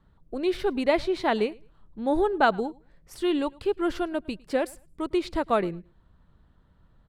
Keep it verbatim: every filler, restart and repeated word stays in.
ঊনিশশো বিরাশি সালে মোহন বাবু শ্রী লক্ষ্মী প্রসন্ন পিকচার্স প্রতিষ্ঠা করেন।